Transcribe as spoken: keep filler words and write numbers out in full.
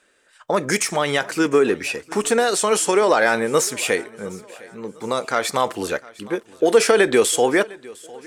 Ama güç manyaklığı böyle bir şey. Putin'e sonra soruyorlar yani nasıl bir şey, buna karşı ne yapılacak gibi. O da şöyle diyor: Sovyet